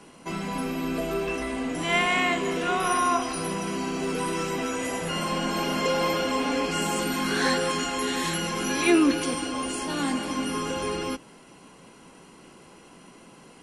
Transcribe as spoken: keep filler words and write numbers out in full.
Son, beautiful son.